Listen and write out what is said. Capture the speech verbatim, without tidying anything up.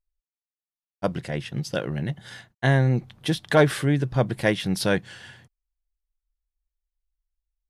publications that are in it and just go through the publication. So